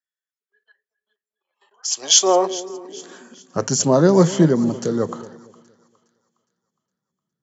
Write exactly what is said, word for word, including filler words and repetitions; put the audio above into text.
смешно. А ты смотрела фильм мотылек?